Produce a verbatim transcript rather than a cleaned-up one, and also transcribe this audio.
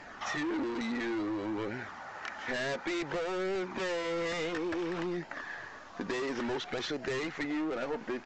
to you. Happy birthday. Today is the most special day for you, and I hope that